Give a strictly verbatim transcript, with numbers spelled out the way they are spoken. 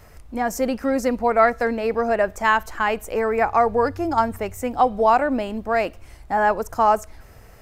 Now, city crews in Port Arthur neighborhood of Taft Heights area are working on fixing a water main break. Now, that was caused